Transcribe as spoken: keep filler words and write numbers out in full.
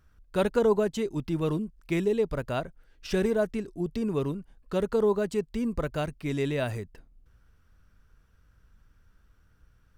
कर्करोगाचे ऊतीवरून केलेले प्रकार शरीरातील ऊतींवरून कर्करोगाचे तीन प्रकार केलेले आहेत.